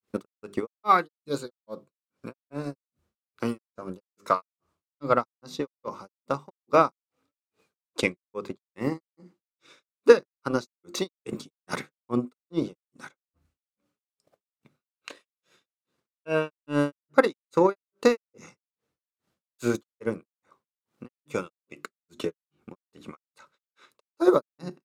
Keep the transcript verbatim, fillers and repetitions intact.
時は、ああ、元気ですよ。ね、何様元気ですか。だから話を始めた方が健康的ね。で、話してるうちに元気になる。本当に元気になる。えー、やっぱりそうやって続けるんだよ。ね、今日のトピック続ける持ってきました。例えばね、